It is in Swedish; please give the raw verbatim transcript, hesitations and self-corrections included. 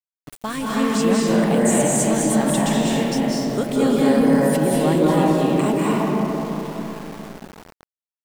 Five years younger and six months after treatment. Look younger, feel like you.